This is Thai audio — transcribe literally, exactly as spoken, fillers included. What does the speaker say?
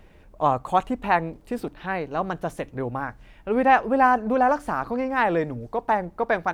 คอร์สที่แพงที่สุดให้แล้วมันจะเสร็จเร็วมากเวลาเวลาดูแลรักษาก็ง่ายๆเลยหนูก็แปรงก็แปรงฟัน